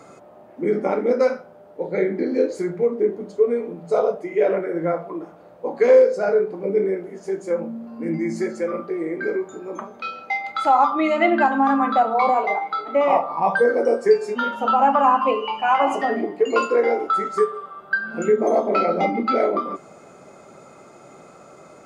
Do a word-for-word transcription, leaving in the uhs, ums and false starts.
మీరు దాని మీద ఒక ఇంటెలిజెన్స్ రిపోర్ట్ తెప్పించుకొని ఉంచాలా తీయాలనేది కాకుండా ఒకేసారి ఇంతమంది నేను తీసేసాను నేను తీసేసాను అంటే ఏం జరుగుతుందమ్మా? షాప్ మీదనే మీకు అనుమానం అంటారు ఓవరాల్ గా? అంటే ఆపే కదా చేసింది, బరాబర్ ఆపే కావాల్సిన ముఖ్యమంత్రి కదా తీసేది, మళ్ళీ బరాబర్ కదా అందుకే